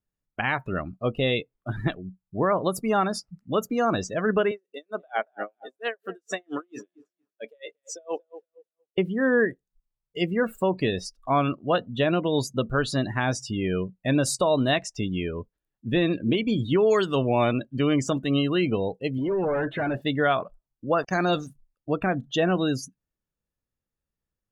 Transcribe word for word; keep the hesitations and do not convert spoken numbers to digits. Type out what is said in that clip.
Bathroom. Okay, we're let's be honest. Let's be honest. Everybody in the bathroom is there for the same reason. Okay, so if you're if you're focused on what genitals the person has to you and the stall next to you, then maybe you're the one doing something illegal. If you're trying to figure out what kind of what kind of genitals